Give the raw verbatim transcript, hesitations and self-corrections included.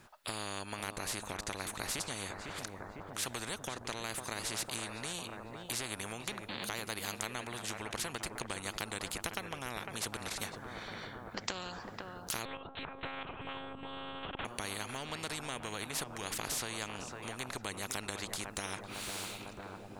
uh, mengatasi quarter life crisisnya ya. Sebenarnya quarter life crisis ini isinya gini, mungkin kayak tadi angka enam puluh sampai tujuh puluh persen berarti kebanyakan dari kita kan mengalami sebenarnya. Betul, betul. Kalau kita mau apa ya, mau menerima bahwa ini sebuah fase yang mungkin kebanyakan dari kita